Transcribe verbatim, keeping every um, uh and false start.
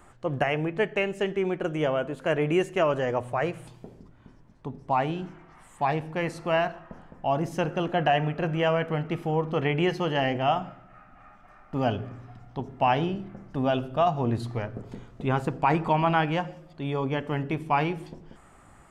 तो अब diameter ten centimetre दिया हुआ है तो इसका रेडियस क्या हो जाएगा फाइव, तो पाई फाइव का स्क्वायर, और इस सर्कल का डायमीटर दिया हुआ है ट्वेंटी फोर, तो रेडियस हो जाएगा ट्वेल्व, तो पाई ट्वेल्व का होल स्क्वायर। तो यहाँ से पाई कॉमन आ गया, तो ये हो गया ट्वेंटी फाइव